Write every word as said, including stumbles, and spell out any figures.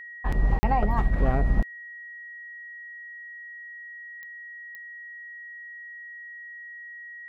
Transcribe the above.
Cái này nữa. Dạ.